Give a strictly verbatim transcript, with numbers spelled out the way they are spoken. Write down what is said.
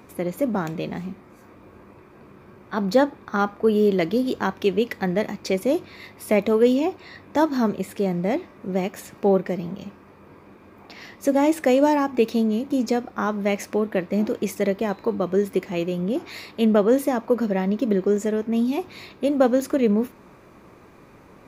इस तरह से बांध देना है। अब जब आपको ये लगे कि आपकी विग अंदर अच्छे से सेट हो गई है, तब हम इसके अंदर वैक्स पोर करेंगे। सो गाइस, कई बार आप देखेंगे कि जब आप वैक्स पोर करते हैं तो इस तरह के आपको बबल्स दिखाई देंगे। इन बबल्स से आपको घबराने की बिल्कुल ज़रूरत नहीं है। इन बबल्स को रिमूव